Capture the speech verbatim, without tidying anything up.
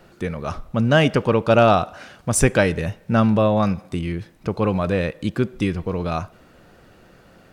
っていうのが、まあ、ないところから、まあ、世界でナンバーワンっていうところまで行くっていうところが